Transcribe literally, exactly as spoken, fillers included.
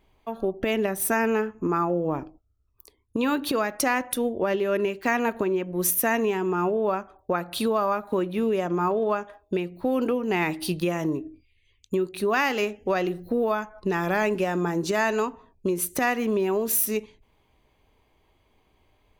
hupenda sana maua. Nyuki watatu walionekana kwenye bustani ya maua wakiwa wako juu ya maua mekundu na ya kijani. Nyuki wale walikuwa na rangi ya manjano, mistari mieusi